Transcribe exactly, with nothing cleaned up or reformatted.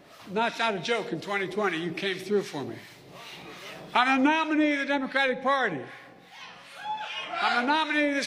Not, not a joke, in twenty twenty, you came through for me. I'm a nominee of the Democratic Party. I'm a nominee of this